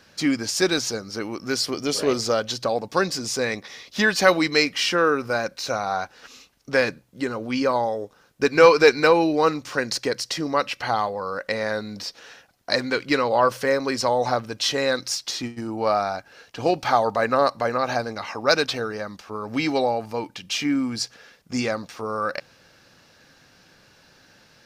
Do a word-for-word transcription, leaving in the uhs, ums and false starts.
to the citizens. It, this this right. was uh, just all the princes saying, "Here's how we make sure that uh, that you know we all that no that no one prince gets too much power, and and that, you know our families all have the chance to uh, to hold power by not by not having a hereditary emperor. We will all vote to choose the emperor."